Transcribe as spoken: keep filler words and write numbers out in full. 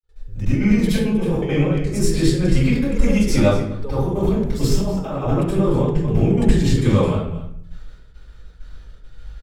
Delhi station তো MRT স্টেশনে ticket কাটতে গিয়েছিলাম, তখন ওখানে আলোচনার মধ্যে মৌন শেষ ছিল আমার।